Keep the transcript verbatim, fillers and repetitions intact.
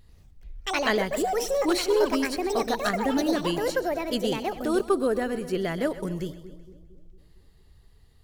అలాగే ఉష్ణి బీచ్ ఒక అందమైన బీచ్. ఇది తూర్పు గోదావరి జిల్లాలో ఉంది.